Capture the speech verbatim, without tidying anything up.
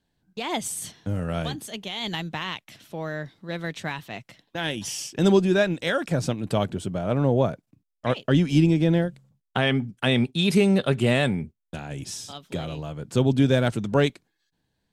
Yes. All right. Once again, I'm back for river traffic. Nice. And then we'll do that, and Eric has something to talk to us about. I don't know what. Are, are you eating again, Eric? I am I am eating again. Nice. Lovely. Gotta love it. So we'll do that after the break.